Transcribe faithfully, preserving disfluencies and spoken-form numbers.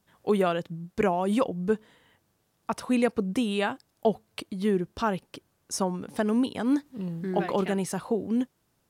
och gör ett bra jobb. Att skilja på det och djurpark som fenomen mm. och verkligen. Organisation